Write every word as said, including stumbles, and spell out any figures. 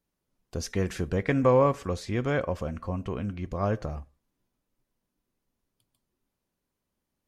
Das Geld für Beckenbauer floss hierbei auf ein Konto in Gibraltar.